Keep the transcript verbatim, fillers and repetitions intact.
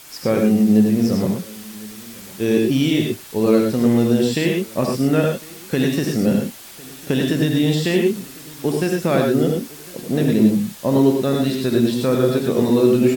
Skyline'i dinlediğin zaman e, iyi olarak tanımladığın şey aslında kalitesi mi? Kalite dediğin şey o ses kaydını ne bileyim analogdan dijitale, dijitalden tekrar analoğa dönüş